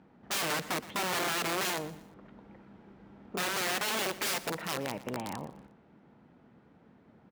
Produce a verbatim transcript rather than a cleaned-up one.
หนังสือพิมพ์มาหรือยังมามาได้ยังกลายเป็นข่าวใหญ่ไปแล้ว